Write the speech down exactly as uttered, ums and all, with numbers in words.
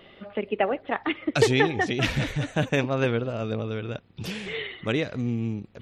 cerquita vuestra. Ah, sí, sí. Además de verdad, además de verdad. María,